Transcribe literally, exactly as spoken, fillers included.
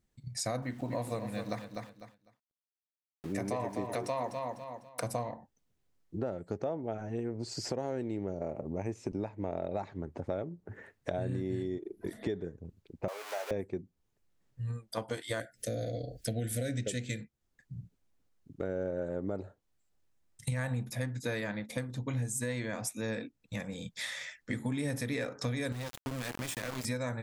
ساعات بيكون افضل من اللحم. من ناحيه كطعم ايه؟ كطعم كطعم. لا قطع يعني، بص الصراحه يعني ما بحس اللحمه لحمه، انت فاهم يعني، مم. كده اتعودنا عليها كده. مم. طب يعني ط- طب والفرايدي طب تشيكن؟ آه، مالها؟ يعني بتحب ت- يعني بتحب تاكلها ازاي؟ اصل يعني بيكون ليها طريقه طريقه ان هي تكون مقرمشه قوي زياده عن